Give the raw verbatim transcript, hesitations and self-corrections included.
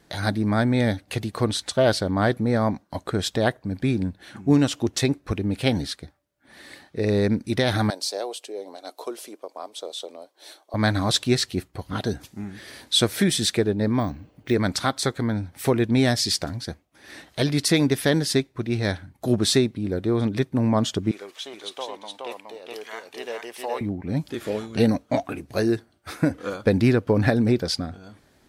har de meget mere, kan de koncentrere sig meget mere om at køre stærkt med bilen, uden at skulle tænke på det mekaniske. Øhm, I dag har man servostyring, man har kulfiberbremser og sådan noget, og man har også gearskift på rattet. Mm. Så fysisk er det nemmere. Bliver man træt, så kan man få lidt mere assistance. Alle de ting, det fandtes ikke på de her gruppe C-biler. Det var sådan lidt nogle monsterbiler. Du kan se, der står nogle dæk der. Det, det der, det er forhjul, ikke? Det er forhjul. Det er nogle ordentligt brede banditter på en halv meter snart. Ja.